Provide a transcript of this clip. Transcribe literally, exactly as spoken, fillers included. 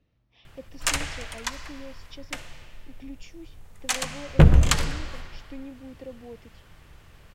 Это слушай, а если я сейчас отключусь, твоего этого интернета, что не будет работать?